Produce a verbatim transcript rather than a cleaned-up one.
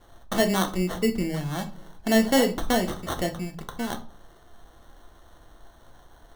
had not been sleeping there, and I said it twice, expecting it to crack.